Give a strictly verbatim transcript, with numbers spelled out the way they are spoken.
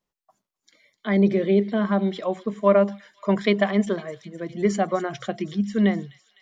Einige Redner haben mich aufgefordert, konkrete Einzelheiten über die Lissabonner Strategie zu nennen.